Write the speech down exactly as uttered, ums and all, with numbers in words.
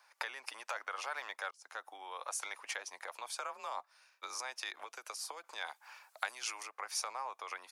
Коленки не так дрожали, мне кажется, как у остальных участников, но все равно, знаете, вот эта сотня, они же уже профессионалы тоже, они